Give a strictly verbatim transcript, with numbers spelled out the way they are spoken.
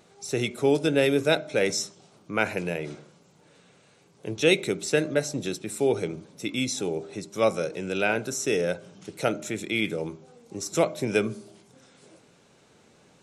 So he called the name of that place Mahanaim. And Jacob sent messengers before him to Esau, his brother, in the land of Seir, the country of Edom, instructing them,